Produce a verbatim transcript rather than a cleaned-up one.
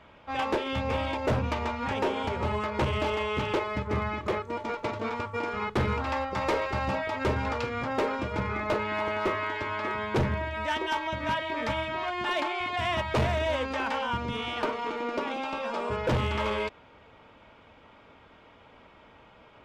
कभी भी कम नहीं होते। जन्म कर भीम नहीं लेते जहां में हम नहीं होते।